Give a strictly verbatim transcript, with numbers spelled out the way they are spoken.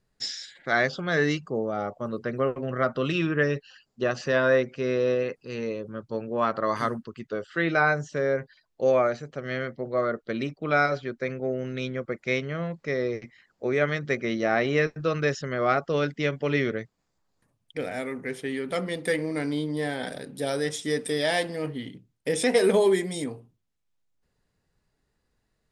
A eso me dedico, a cuando tengo algún rato libre, ya sea de que eh, me pongo a trabajar un poquito de freelancer o a veces también me pongo a ver películas. Yo tengo un niño pequeño que obviamente que ya ahí es donde se me va todo el tiempo libre. Claro que sí, yo también tengo una niña ya de siete años y ese es el hobby mío.